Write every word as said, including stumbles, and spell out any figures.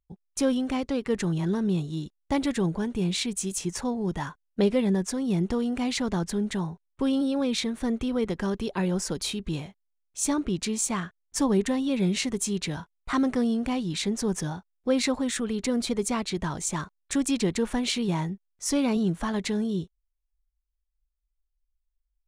就应该对各种言论免疫，但这种观点是极其错误的。每个人的尊严都应该受到尊重，不应因为身份地位的高低而有所区别。相比之下，作为专业人士的记者，他们更应该以身作则，为社会树立正确的价值导向。朱记者这番誓言虽然引发了争议，